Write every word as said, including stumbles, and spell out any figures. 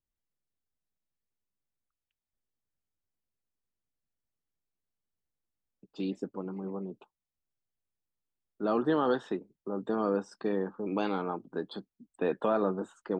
Sí, se pone muy bonito. La última vez sí, la última vez que fui, bueno, no, de hecho, de todas las veces que